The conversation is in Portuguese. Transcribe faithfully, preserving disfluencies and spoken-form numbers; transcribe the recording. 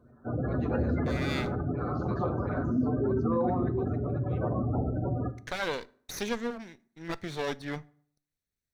Cara, você já viu um episódio